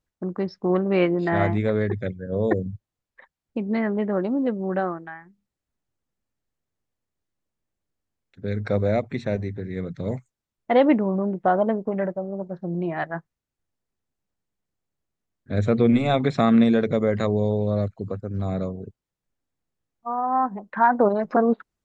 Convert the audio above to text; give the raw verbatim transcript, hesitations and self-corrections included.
उनको स्कूल भेजना है। शादी का वेट कर रहे हो? इतने जल्दी थोड़ी मुझे बूढ़ा होना है। तो फिर कब है आपकी शादी, फिर ये बताओ। अरे अभी ढूंढूंगी पागल, अभी कोई लड़का मुझे पसंद नहीं आ रहा। ऐसा तो नहीं है आपके सामने ही लड़का बैठा हुआ हो और आपको पसंद ना आ रहा हो? हाँ है- था तो है पर